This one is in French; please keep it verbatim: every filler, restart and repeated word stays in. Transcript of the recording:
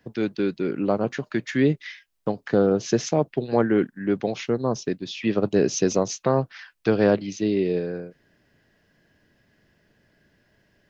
de, de, de la nature que tu es. Donc, euh, c'est ça pour moi le, le bon chemin, c'est de suivre des- ses instincts, de réaliser. euh,